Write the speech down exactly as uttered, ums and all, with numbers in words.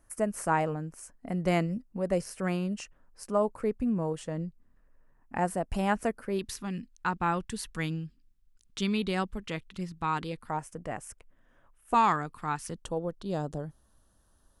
instant silence, and then, with a strange, slow creeping motion, as a panther creeps when about to spring, Jimmie Dale projected his body across the desk, far across it toward the other.